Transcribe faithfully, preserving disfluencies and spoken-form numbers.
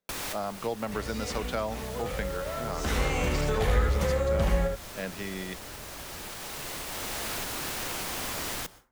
um, gold members in this hotel. Goldfinger. Uh, Goldfinger's in this hotel. And he